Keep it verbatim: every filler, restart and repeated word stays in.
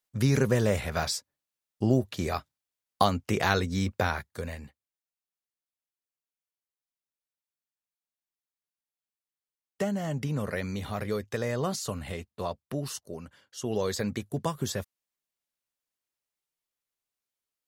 Virve Lehväs, lukija Antti L J Pääkkönen. Tänään Dinoremmi harjoittelee lassonheittoa puskun suloisen pikku pakyse.